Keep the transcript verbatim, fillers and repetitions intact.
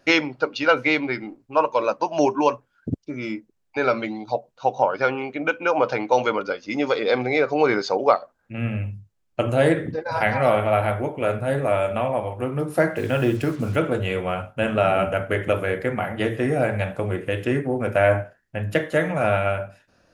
game, thậm chí là game thì nó là còn là top một luôn. Thì nên là mình học học hỏi theo những cái đất nước mà thành công về mặt giải trí như vậy, em nghĩ là không có gì là xấu cả. Ừ. Anh thấy Thế là hẳn rồi là Hàn Quốc là anh thấy là nó là một đất nước phát triển, nó đi trước mình rất là nhiều mà, nên là đặc biệt là về cái mảng giải trí hay ngành công nghiệp giải trí của người ta, nên chắc chắn là